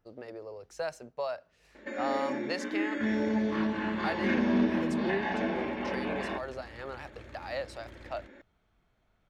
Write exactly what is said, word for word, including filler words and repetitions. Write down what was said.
was maybe a little excessive, but um, this camp, I didn't, it's weird training as hard as I am, and I have to diet, so I have to cut